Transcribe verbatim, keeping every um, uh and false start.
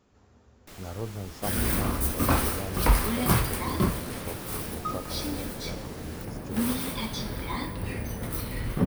Народный ансамбль